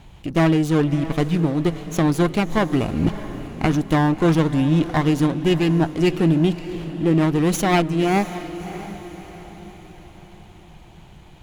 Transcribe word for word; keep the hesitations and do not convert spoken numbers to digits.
dans les eaux libres du monde sans aucun problème. Ajoutant qu'aujourd'hui, en raison d'événements économiques, le nord de l'océan Indien